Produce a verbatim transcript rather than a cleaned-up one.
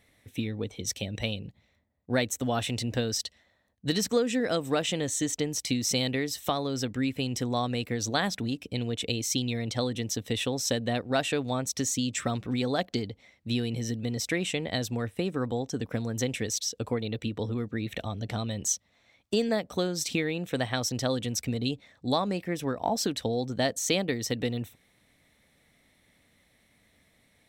interfere with his campaign. Writes the Washington Post, the disclosure of Russian assistance to Sanders follows a briefing to lawmakers last week in which a senior intelligence official said that Russia wants to see Trump reelected, viewing his administration as more favorable to the Kremlin's interests, according to people who were briefed on the comments. In that closed hearing for the House Intelligence Committee, lawmakers were also told that Sanders had been informed